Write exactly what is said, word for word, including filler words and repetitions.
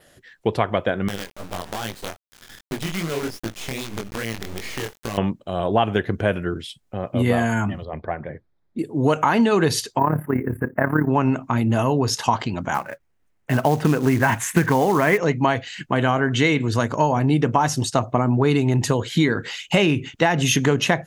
We'll talk about that in a minute about buying stuff. But did you notice the change, the branding, the shift from uh, a lot of their competitors uh, about yeah. Amazon Prime Day? What I noticed, honestly, is that everyone I know was talking about it. And ultimately, that's the goal, right? Like my my daughter Jade was like, oh, I need to buy some stuff, but I'm waiting until here. Hey, Dad, you should go check